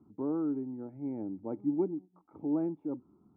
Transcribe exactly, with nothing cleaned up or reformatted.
bird in your hand. Like you wouldn't clench a